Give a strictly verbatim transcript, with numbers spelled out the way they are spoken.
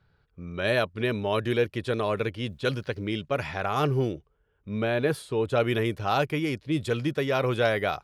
میں اپنے modular kitchen order کی جلد تکمیل پر حیران ہوں۔ میں نے سوچا بھی نہیں تھا کہ یہ اتنی جلدی تیار ہو جائے گا!